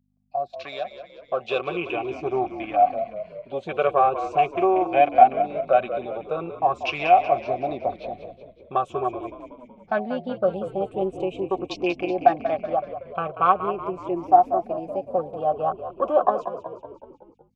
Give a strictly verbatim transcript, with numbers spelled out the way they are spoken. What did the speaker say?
Austria और Germany जाने से रोक दिया है। दूसरी तरफ आज सैकड़ों गैर कानूनी तारिकीन वतन ऑस्ट्रिया और जर्मनी पहुंचे हैं। मासूमा मलिक। हंगरी की पुलिस ने ट्रेन स्टेशन को कुछ देर के लिए बंद कर दिया और बाद में दूसरे मुसाफिरों के लिए इसे खोल दिया गया। उधर